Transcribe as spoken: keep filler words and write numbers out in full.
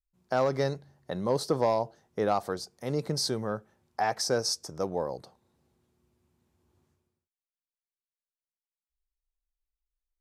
elegant, and most of all, it offers any consumer access to the world.